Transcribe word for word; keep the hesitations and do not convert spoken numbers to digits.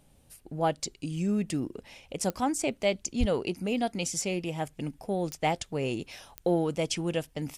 what you do. It's a concept that, you know, it may not necessarily have been called that way, or that you would have been